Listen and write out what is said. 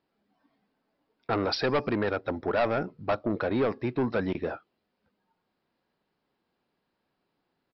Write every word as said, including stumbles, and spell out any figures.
En la seva primera temporada va conquerir el títol de lliga.